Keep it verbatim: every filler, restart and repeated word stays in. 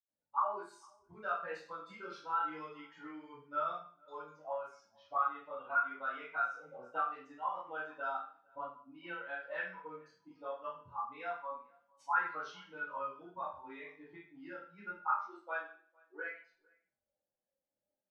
Aus Budapest von Tilos Radio, die Crew, ne? Und aus Spanien von Radio Vallecas und aus Dublin sind auch noch Leute da von Near F M und ich glaube noch ein paar mehr von zwei verschiedenen Europa-Projekten finden hier ihren Abschluss beim Rect